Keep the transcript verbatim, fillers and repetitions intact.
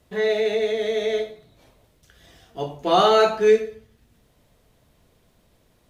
है। और पाक